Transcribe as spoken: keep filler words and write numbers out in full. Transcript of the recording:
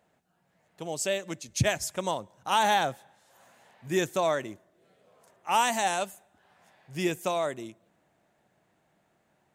Come on, say it with your chest. Come on. I have the authority. I have the authority.